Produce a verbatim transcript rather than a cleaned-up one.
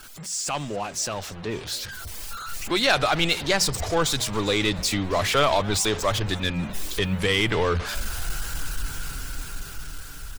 somewhat self-induced. Well, yeah, I mean, yes, of course it's related to Russia. Obviously, if Russia didn't invade or